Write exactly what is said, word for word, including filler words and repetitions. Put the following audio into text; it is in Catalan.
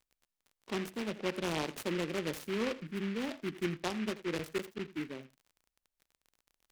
Consta de quatre arcs en degradació, llinda i timpà amb decoració esculpida.